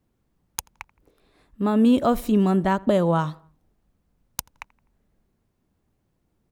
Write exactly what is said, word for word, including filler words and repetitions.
Mami ofi mandakba'ewa.